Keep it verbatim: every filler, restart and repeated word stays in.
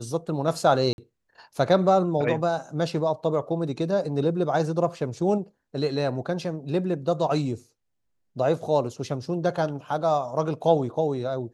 بالظبط، المنافسه على ايه؟ فكان بقى الموضوع ايوه بقى ماشي بقى بطابع كوميدي كده، ان لبلب عايز يضرب شمشون الاقلام، وكان شم... لبلب ده ضعيف ضعيف خالص، وشمشون ده كان حاجه راجل قوي قوي قوي.